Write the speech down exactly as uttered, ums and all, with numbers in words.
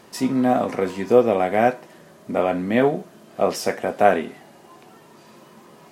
Signa el regidor delegat, davant meu, el secretari.